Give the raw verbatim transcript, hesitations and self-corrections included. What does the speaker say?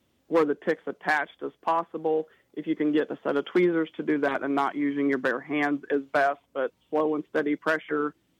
where the tick's attached as possible. If you can get a set of tweezers to do that and not using your bare hands is best, but slow and steady pressure